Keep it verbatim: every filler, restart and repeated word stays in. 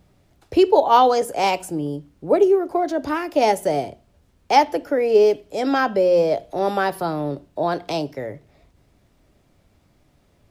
People always ask me, where do you record your podcast at? At the crib, in my bed, on my phone, on Anchor.